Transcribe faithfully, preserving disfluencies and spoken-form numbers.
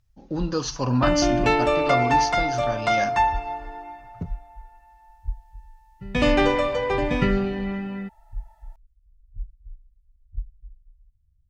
Un dels formats del Partit Laborista Israelià.